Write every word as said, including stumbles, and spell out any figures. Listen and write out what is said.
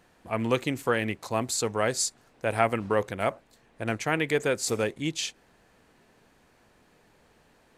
I'm looking for any clumps of rice that haven't broken up, and I'm trying to get that so that each